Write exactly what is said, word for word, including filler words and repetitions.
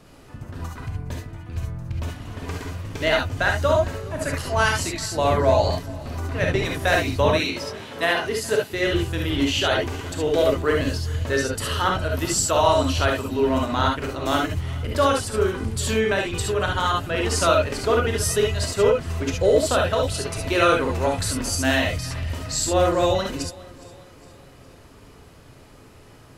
Now, Bat Dog, that's a classic slow roller. Look at how big and fat his body is. Now, this is a fairly familiar shape to a lot of breeders. There's a ton of this style and shape of lure on the market at the moment. It dives to two, maybe two and a half metres, so it's got a bit of steepness to it, which also helps it to get over rocks and snags. Slow rolling is